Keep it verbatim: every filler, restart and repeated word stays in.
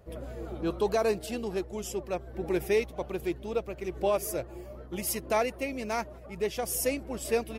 Eu estou garantindo o recurso para o prefeito, para a prefeitura, para que ele possa licitar e terminar e deixar cem por cento